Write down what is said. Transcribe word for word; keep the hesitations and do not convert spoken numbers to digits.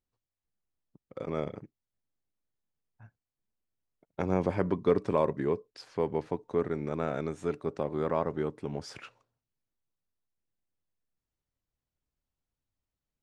انا انا بحب تجارة العربيات، فبفكر ان انا انزل قطع غيار عربيات لمصر.